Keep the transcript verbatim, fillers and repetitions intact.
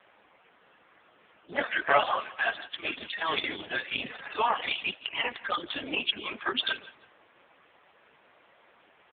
Mister Brown asked me to tell you that he's sorry he can't come to meet you in person.